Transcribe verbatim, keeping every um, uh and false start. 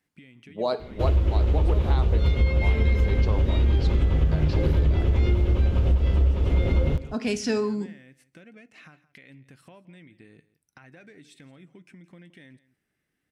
what what what would happen if H R one is eventually enacted? Okay, so داره بهت حق انتخاب نمیده. ادب اجتماعی حکم میکنه که